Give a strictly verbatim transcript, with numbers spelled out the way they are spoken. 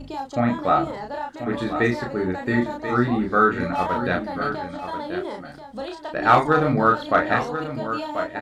point cloud, which is basically the three D version of a depth version of a depth map. The algorithm works by algorithm works by